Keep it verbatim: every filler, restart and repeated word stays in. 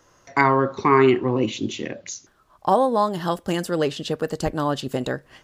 our client relationships. All along a health plan's relationship with a technology vendor,